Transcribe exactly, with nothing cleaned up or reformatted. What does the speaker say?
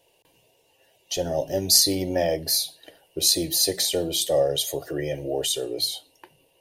General M C Meigs received six service stars for Korean War service.